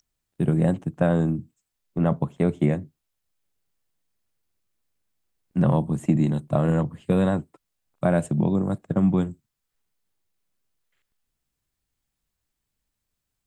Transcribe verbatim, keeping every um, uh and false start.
pero que antes estaba en un apogeo gigante. No, pues City no estaba en un apogeo tan alto. Para hace poco nomás eran buenos.